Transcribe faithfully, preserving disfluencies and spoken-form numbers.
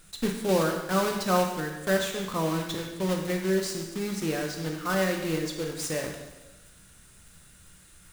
Before, Ellen Telford, fresh from college and full of vigorous enthusiasm and high ideas, would have said,